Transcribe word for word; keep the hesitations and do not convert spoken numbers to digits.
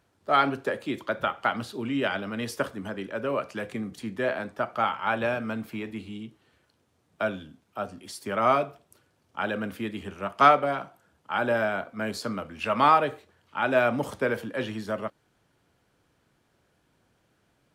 طبعا بالتأكيد قد تقع مسؤولية على من يستخدم هذه الأدوات، لكن ابتداء تقع على من في يده الاستيراد، على من في يده الرقابة، على ما يسمى بالجمارك، على مختلف الأجهزة الرقابة.